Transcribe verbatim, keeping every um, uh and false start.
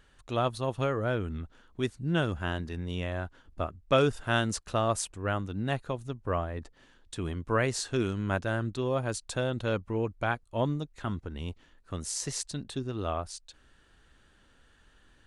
gloves of her own, with no hand in the air, but both hands clasped round the neck of the bride, to embrace whom Madame Dor has turned her broad back on the company, consistent to the last.